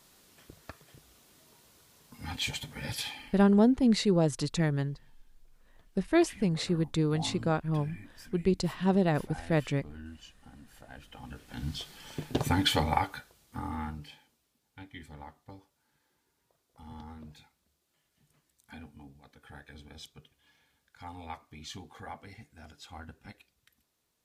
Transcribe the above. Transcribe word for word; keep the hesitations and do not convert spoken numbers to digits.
That's just a bit. But on one thing she was determined. The first thing she would do when she got home would be to have it out with Frederick. Thanks for luck, and thank you for luck, Bill. And I don't know what the crack is with this, but can luck be so crappy that it's hard to pick?